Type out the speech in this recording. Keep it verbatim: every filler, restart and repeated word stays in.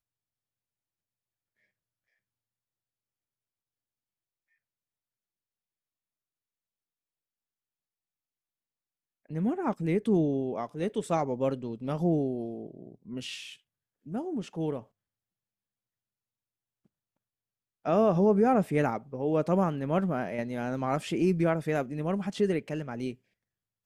نيمار عقليته عقليته صعبة برضه، دماغه مش دماغه مش كورة. اه هو بيعرف يلعب، هو طبعا نيمار ما يعني انا ما اعرفش ايه بيعرف يلعب دي، نيمار ما حدش يقدر يتكلم عليه.